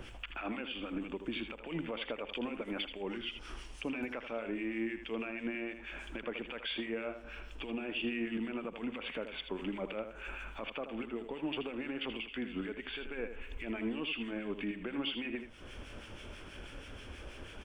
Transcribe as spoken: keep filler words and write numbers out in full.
αμέσως να αντιμετωπίσει τα πολύ βασικά τα αυτονόητα μιας πόλης, το να είναι καθαρή, το να, είναι, να υπάρχει αυταξία, το να έχει λυμμένα τα πολύ βασικά της προβλήματα, αυτά που βλέπει ο κόσμος όταν βγαίνει έξω από το σπίτι του. Γιατί ξέρετε, για να νιώσουμε ότι μπαίνουμε σε μια